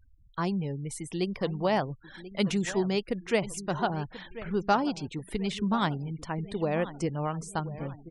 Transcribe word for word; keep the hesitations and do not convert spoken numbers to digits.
I know Missus Lincoln well, and you shall make a dress for her, provided you finish mine in time to wear at dinner on Sunday.